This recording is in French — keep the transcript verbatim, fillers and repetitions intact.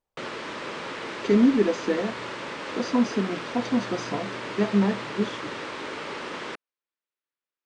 Camille de la Serre, soixante-cinq mille trois cent soixante Vernac-Dessous